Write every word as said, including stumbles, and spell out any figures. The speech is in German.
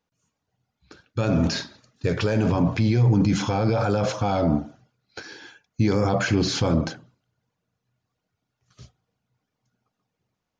Band: Der kleine Vampir und die Frage aller Fragen ihr Abschluss fand.